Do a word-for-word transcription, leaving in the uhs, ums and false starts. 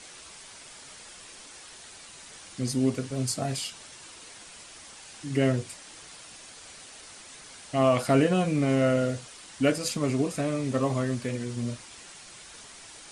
مظبوط، الدانس، عاش. جامد. اه خلينا ن... دلوقتي عشان مشغول، خلينا نجربها يوم تاني بإذن الله.